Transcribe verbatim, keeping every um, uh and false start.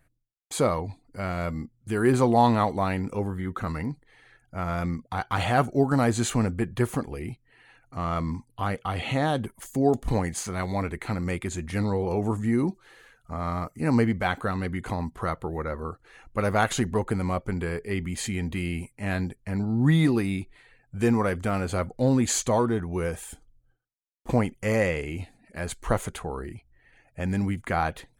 So um, there is a long outline overview coming. Um, I, I have organized this one a bit differently. Um, I, I had four points that I wanted to kind of make as a general overview. Uh, you know, maybe background, maybe you call them prep or whatever. But I've actually broken them up into A, B, C, and D. And and really, then what I've done is I've only started with point A as prefatory. And then we've got